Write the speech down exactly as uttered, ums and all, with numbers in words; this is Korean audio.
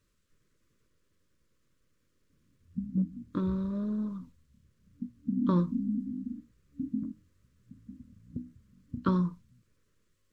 아, 어, 어.